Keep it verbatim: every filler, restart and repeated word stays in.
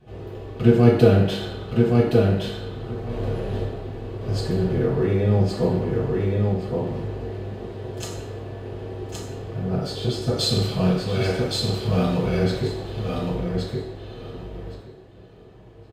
But if I don't, but if I don't, there's going to be a real, it's going to be a real problem. And that's just that sort of height, where that sort of height, where it's good, where it's good.